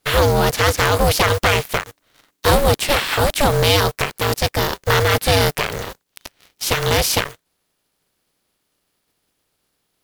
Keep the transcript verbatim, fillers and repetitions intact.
和我常常互相拜访，而我却好久没有感到这个妈妈罪恶感了。想了想，